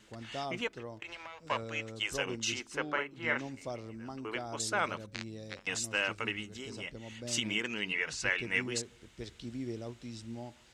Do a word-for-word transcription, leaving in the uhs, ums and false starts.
Где предпринимал попытки заручиться поддержкой главы Пусанов вместо проведения всемирной универсальной выставки.